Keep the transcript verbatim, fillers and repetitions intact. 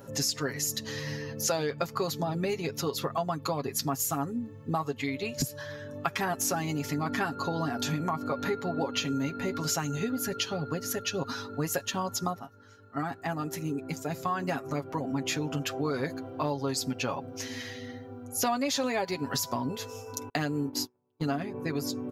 distressed. So, of course, my immediate thoughts were, oh my God, it's my son, mother duties. I can't say anything. I can't call out to him. I've got people watching me. People are saying, who is that child? Where does that child? Where's that child's mother? Right? And I'm thinking, if they find out that I've brought my children to work, I'll lose my job. So initially I didn't respond. And, you know, there was